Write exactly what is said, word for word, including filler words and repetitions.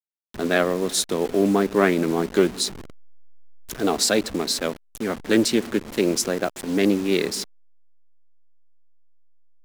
and there I will store all my grain and my goods. And I'll say to myself, you have plenty of good things laid up for many years.